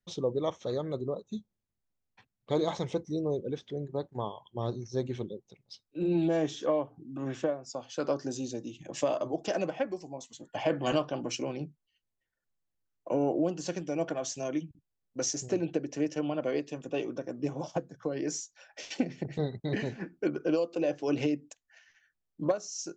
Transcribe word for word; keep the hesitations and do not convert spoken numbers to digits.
بص لو بيلعب في ايامنا دلوقتي كان احسن فيت ليه انه يبقى ليفت وينج باك مع مع انزاجي في الانتر مثلا. ماشي اه فعلا صح، شات اوت لذيذه دي. فا اوكي انا بحبه في مصر، بحبه هنا كان برشلوني، و- وانت ساكن هنا كان ارسنالي، بس ستيل انت بتريتهم وانا بريتهم، فده يقول لك قد ايه هو حد كويس. اللي هو طلع فوق الهيت. بس